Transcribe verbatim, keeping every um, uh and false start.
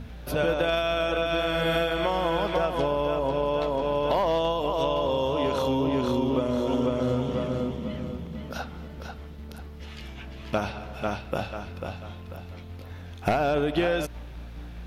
هرگز